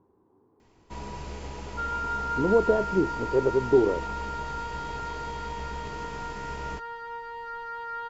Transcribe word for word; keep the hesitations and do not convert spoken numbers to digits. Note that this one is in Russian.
Ну вот и отлично, когда ты дура.